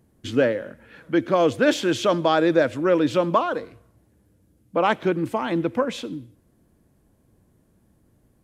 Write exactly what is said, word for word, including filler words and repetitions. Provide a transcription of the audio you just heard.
there, because this is somebody that's really somebody. But I couldn't find the person.